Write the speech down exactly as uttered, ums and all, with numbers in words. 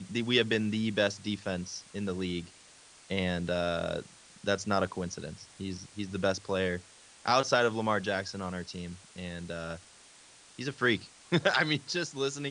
the, we have been the best defense in the league, and uh, that's not a coincidence. He's he's the best player outside of Lamar Jackson on our team, and uh, he's a freak. I mean, just listening